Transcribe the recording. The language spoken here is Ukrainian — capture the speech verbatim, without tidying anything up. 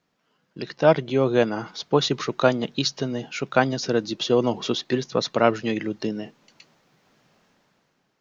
Ліхтар Діогена - спосіб шукання істини, шукання серед зіпсованого суспільства справжньої людини.